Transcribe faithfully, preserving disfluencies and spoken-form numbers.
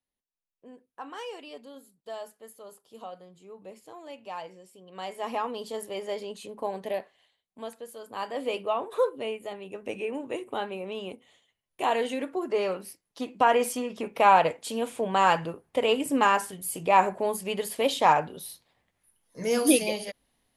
Hum, A maioria dos, das pessoas que rodam de Uber são legais, assim, mas ah, realmente às vezes a gente encontra umas pessoas nada a ver. Igual uma vez, amiga, eu peguei um Uber com uma amiga minha. Cara, eu juro por Deus que parecia que o cara tinha fumado três maços de cigarro com os vidros fechados. Meu Amiga, senhor.